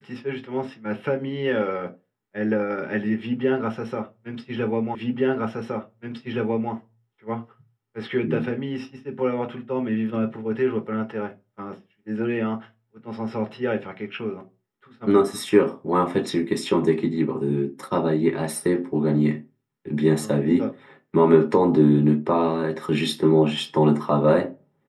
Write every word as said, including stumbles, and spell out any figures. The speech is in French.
satisfait justement si ma famille, euh, elle, euh, elle vit bien grâce à ça, même si je la vois moins. Vit bien grâce à ça, même si je la vois moins. Tu vois? Parce que ta Mm. famille, si c'est pour l'avoir tout le temps, mais vivre dans la pauvreté, je vois pas l'intérêt. Enfin, je suis désolé, hein. Autant s'en sortir et faire quelque chose, hein. Tout Non, c'est simplement. sûr. Ouais, en fait, c'est une question d'équilibre, de travailler assez pour gagner bien Voilà, sa c'est vie, ça. mais en même temps de ne pas être justement juste dans le travail.